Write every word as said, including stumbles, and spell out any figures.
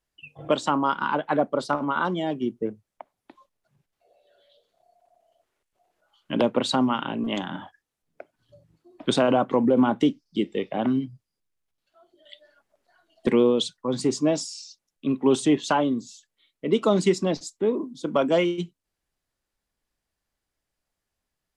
persamaan, ada persamaannya gitu. Ada persamaannya. Terus ada problematik gitu kan. Terus consciousness, inclusive science. Jadi consciousness itu sebagai